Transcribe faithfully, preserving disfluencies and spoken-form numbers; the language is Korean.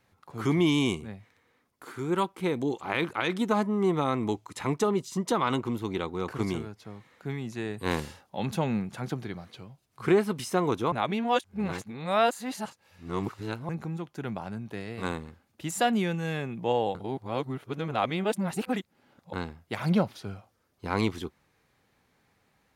금이 네. 그렇게 뭐 알, 알기도 하지만 뭐 장점이 진짜 많은 금속이라고요. 그렇죠, 금이. 그렇죠. 금이 이제 네. 엄청 장점들이 많죠. 그래서 비싼 거죠. 남이 뭐 네. 너무 다른 금속들은 많은데 네. 비싼 이유는 뭐 남이 뭐 양이 없어요. 양이 부족.